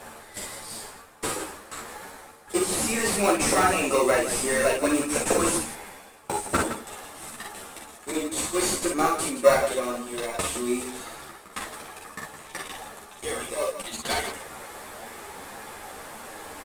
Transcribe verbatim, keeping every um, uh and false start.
If you see this one triangle right here, like when you twist, when you twist the mounting bracket on here, actually. Here we go. It's got it.